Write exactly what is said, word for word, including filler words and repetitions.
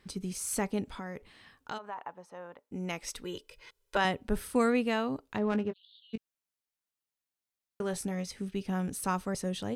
to the second part of that episode next week. But before we go, I want to give you listeners who've become software socialites